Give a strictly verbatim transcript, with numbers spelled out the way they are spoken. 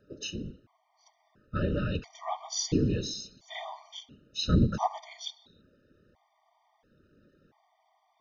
I like drama, serious films, some comedies.